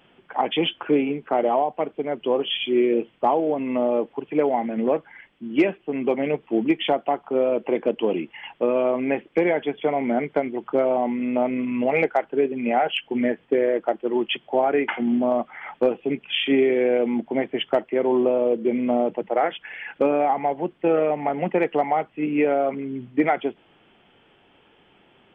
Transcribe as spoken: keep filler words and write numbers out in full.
acești câini care au aparținători și stau în curțile oamenilor ies în domeniul public și atacă trecătorii. Ne sperie acest fenomen pentru că în unele cartiere din Iași, cum este cartierul Cicoarei, cum sunt și cum este și cartierul din Tătăraș, am avut mai multe reclamații din acest